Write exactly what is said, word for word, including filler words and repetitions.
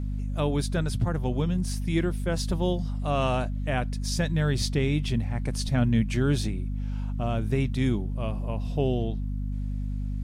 uh, was done as part of a women's theater festival uh, at Centenary Stage in Hackettstown, New Jersey. Uh, they do a, a whole